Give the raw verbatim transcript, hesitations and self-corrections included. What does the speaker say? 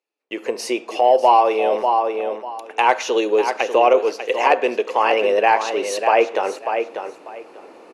You can see call volume, volume actually was, I thought it was, it had been declining and it actually spiked on, spiked on, spiked on.